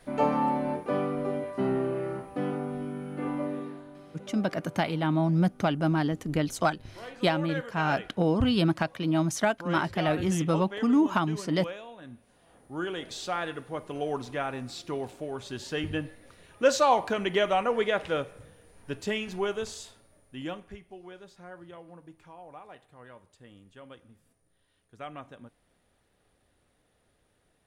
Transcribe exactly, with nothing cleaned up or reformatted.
በቀጥታ ኢላማውን መቷል በማለት ገልጿል። የአሜሪካ ጦር የመካከለኛው ምስራቅ ማዕከላዊ እዝ በበኩሉ ሐሙስ ዕለት really excited about what the Lord has got in store for us this evening. Let's all come together. I know we got the the teens with us, the young people with us, however y'all want to be called. I like to call y'all the teens. Y'all make me, because I'm not that much